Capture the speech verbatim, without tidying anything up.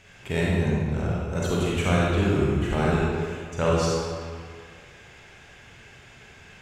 Okay, and uh, that's what you try to do. You try to tell us